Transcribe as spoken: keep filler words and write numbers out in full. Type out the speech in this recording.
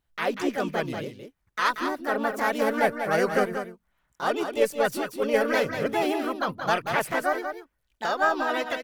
IT कम्पनीले आफ्ना कर्मचारीहरूलाई प्रयोग गर्यो अनि त्यसपछि उनीहरूलाई हृदयहीन रूपमा बर्खास्त गर्यो। तब मलाई त